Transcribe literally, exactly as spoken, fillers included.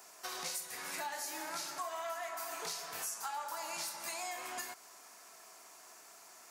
It's because you're a boy. It's always been.